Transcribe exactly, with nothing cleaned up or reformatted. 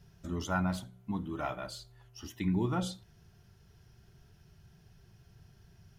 Llosanes motllurades, sostingudes